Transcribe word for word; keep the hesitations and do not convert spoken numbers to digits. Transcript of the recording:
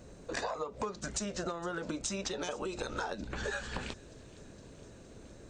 Because the books the teachers don't really be teaching that week or nothing.